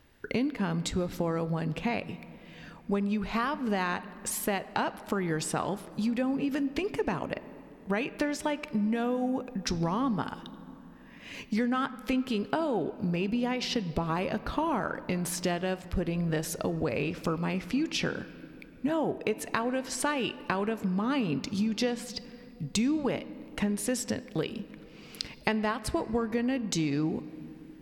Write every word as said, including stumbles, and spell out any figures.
income to a four oh one k. When you have that set up for yourself, you don't even think about it, right? There's like no drama. You're not thinking, oh, maybe I should buy a car instead of putting this away for my future. No, it's out of sight, out of mind. You just do it consistently. And that's what we're going to do